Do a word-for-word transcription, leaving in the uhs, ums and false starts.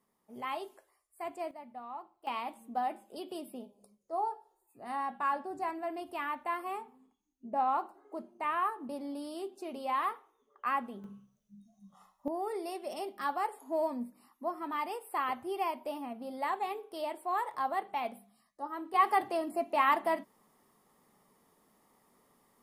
like such as a dog, cats, birds, et cetera. तो पालतू जानवर में क्या आता है? डॉग, कुत्ता, बिल्ली, चिड़िया आदि. Who live in our homes, वो हमारे साथ ही रहते हैं. We love and care for our pets. तो हम क्या करते हैं? उनसे प्यार करते